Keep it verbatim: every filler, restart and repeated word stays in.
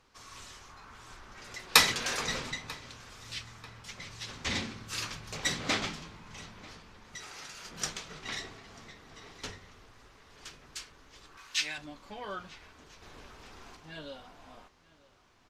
Yeah, my cord had a